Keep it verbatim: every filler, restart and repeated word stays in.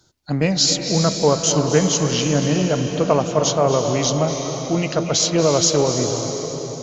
A més, una por absorbent sorgia en ell amb tota la força de l'egoisme, única passió de la seua vida.